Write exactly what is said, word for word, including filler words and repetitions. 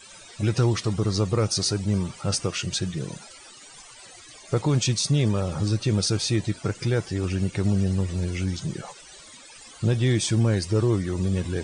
для того, чтобы разобраться с одним оставшимся делом. Покончить с ним, а затем и со всей этой проклятой, уже никому не нужной жизнью. Надеюсь, ума и здоровья у меня для